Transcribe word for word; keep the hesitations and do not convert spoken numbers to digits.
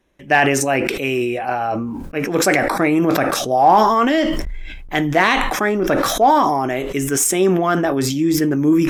that is like a, um, like it looks like a crane with a claw on it. And that crane with a claw on it is the same one that was used in the movie